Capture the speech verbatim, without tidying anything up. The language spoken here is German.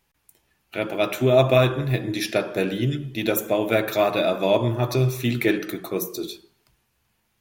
Reparaturarbeiten hätten die Stadt Berlin, die das Bauwerk gerade erworben hatte, viel Geld gekostet.